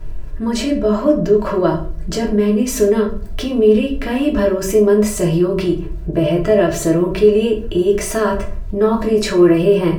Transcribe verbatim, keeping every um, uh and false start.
मुझे बहुत दुख हुआ जब मैंने सुना कि मेरे कई भरोसेमंद सहयोगी बेहतर अवसरों के लिए एक साथ नौकरी छोड़ रहे हैं।